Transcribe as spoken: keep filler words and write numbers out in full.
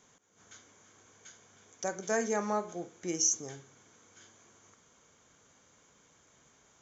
тогда я могу песня